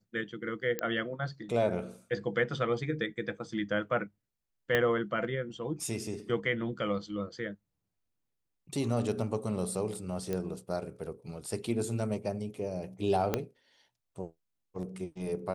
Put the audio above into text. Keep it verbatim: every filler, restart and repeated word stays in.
De hecho, creo que habían unas que, Claro, escopetas o algo así que te, que te facilitaba el parry. Pero el parry en Souls, sí, sí. yo que nunca los, los hacía. Sí, no, yo tampoco en los Souls no hacía los parry, pero como el Sekiro es una mecánica clave, po- porque